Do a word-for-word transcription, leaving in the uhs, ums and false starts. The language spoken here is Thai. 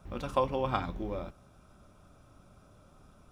แล้วถ้าเขาโทรหากูอะ